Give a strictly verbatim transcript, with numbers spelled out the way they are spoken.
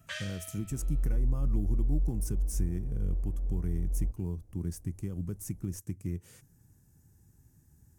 Středočeský kraj má dlouhodobou koncepci podpory cykloturistiky a vůbec cyklistiky.